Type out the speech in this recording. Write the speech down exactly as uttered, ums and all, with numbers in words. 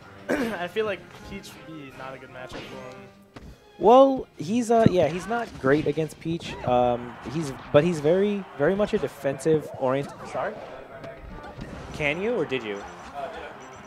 I feel like Peach would be not a good matchup for him. Well, he's uh yeah he's not great against Peach. Um, he's but he's very very much a defensive oriented. Sorry. Can you or did you?